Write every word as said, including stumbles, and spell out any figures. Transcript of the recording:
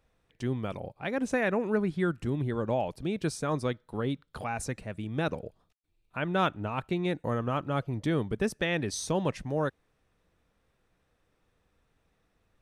doom metal. I gotta say, I don't really hear doom here at all. To me, it just sounds like great classic heavy metal. I'm not knocking it, or I'm not knocking doom, but this band is so much more